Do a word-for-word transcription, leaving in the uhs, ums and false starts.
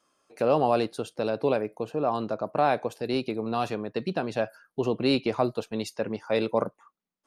omavalitsustele tulevikus üle anda ka praeguste riigigümnaasiumide pidamise, usub riigi haldusminister Mihhail Korb.